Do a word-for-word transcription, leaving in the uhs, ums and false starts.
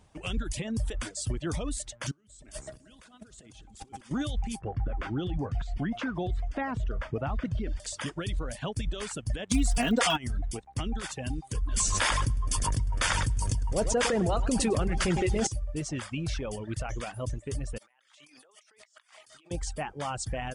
Under ten Fitness with your host, Drew Smith. Real conversations with real people that really works. Reach your goals faster without the gimmicks. Get ready for a healthy dose of veggies and iron with Under ten Fitness. What's up and welcome to Under ten Fitness. This is the show where we talk about health and fitness that matters to you. No tricks, gimmicks, fat loss fads,